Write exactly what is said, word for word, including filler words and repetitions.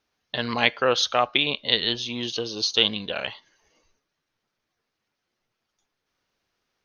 In microscopy, it is used as a staining dye.